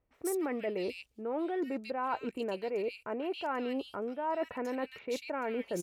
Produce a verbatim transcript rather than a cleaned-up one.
अस्मिन् मण्डले नोङ्गल् बिब्रा इति नगरे अनेकानि अङ्गारखननक्षेत्राणि सन्ति।